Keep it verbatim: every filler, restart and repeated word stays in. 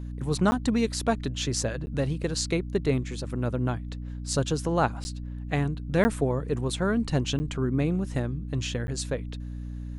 It was not to be expected, she said, that he could escape the dangers of another night, such as the last, and, therefore, it was her intention to remain with him and share his fate.